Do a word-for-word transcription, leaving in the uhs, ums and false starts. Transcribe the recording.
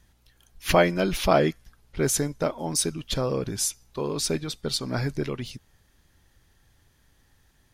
Final Fight presenta once luchadores, todos ellos personajes del original.